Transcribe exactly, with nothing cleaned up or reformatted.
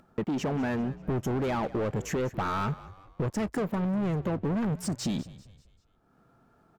弟兄们补足了我的缺乏，我在各方面都不让自己